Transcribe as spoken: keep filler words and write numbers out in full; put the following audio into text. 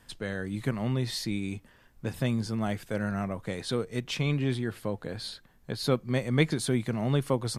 despair. You can only see the things in life that are not okay. So it changes your focus. It's so it makes it so you can only focus